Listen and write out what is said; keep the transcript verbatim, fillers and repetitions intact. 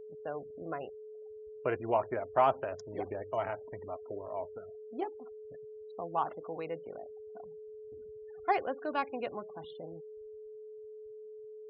So you might. But if you walk through that process, then you'd yep. be like, oh, I have to think about four also. Yep. It's a logical way to do it. So. All right, let's go back and get more questions.